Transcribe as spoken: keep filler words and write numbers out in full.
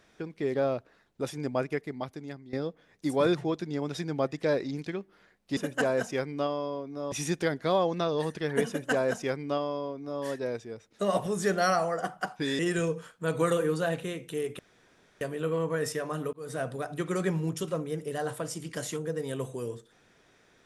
que era la cinemática que más tenías miedo. Igual el juego tenía una cinemática de intro que ya decías no, no. Y si se trancaba una, dos o tres veces, ya decías no, no, ya decías. No va a funcionar ahora. Sí, Pero me acuerdo, yo sabes que, que, que a mí lo que me parecía más loco de esa época, yo creo que mucho también era la falsificación que tenían los juegos.